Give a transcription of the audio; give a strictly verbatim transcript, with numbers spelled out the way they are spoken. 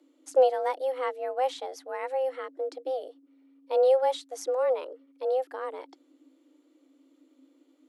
asked me to let you have your wishes wherever you happen to be, and you wished this morning, and you've got it.